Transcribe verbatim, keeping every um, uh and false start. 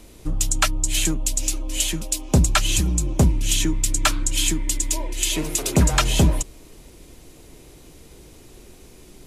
Shoot, shoot, shoot, shoot, shoot, shoot, shoot.